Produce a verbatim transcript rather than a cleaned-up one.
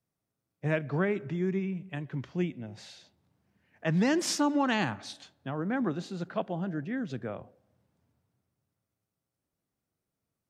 It had great beauty and completeness. And then someone asked, now remember, this is a couple hundred years ago.